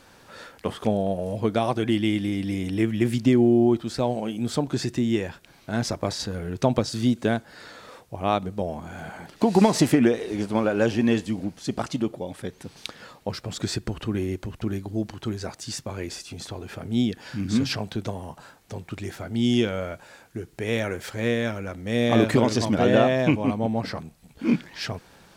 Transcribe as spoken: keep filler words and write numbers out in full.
Lorsqu'on regarde les, les, les, les, les vidéos et tout ça, on, il nous semble que c'était hier. Hein, ça passe, le temps passe vite. Hein. Voilà, mais bon. Euh... Comment s'est fait le, exactement la, la genèse du groupe? C'est parti de quoi en fait? Oh, je pense que c'est pour tous les pour tous les groupes, pour tous les artistes, pareil. C'est une histoire de famille. Mm-hmm. Ça chante dans dans toutes les familles. Euh, le père, le frère, la mère. En l'occurrence, Esmeralda. Bon, la maman chante chante